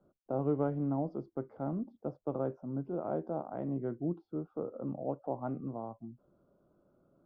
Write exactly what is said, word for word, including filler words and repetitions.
Darüber hinaus ist bekannt, dass bereits im Mittelalter einige Gutshöfe im Ort vorhanden waren.